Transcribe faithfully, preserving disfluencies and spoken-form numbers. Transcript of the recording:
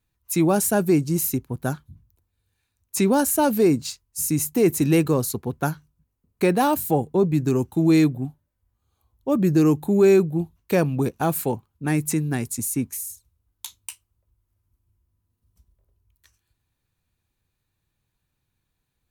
Tiwa Savage si pụta. Tiwa Savage si steeti Lagos pụta. Kedu afọ o bidoro kụwa egwu? O bidoro kụwa egwu kemgbe afọ nineteen ninety-six.